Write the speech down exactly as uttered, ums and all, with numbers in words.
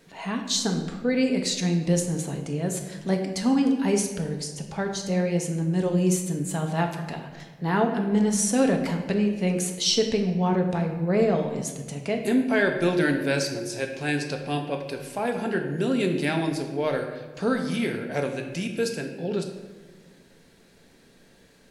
hatch some pretty extreme business ideas, like towing icebergs to parched areas in the Middle East and South Africa. Now a Minnesota company thinks shipping water by rail is the ticket. Empire Builder Investments had plans to pump up to five hundred million gallons of water per year out of the deepest and oldest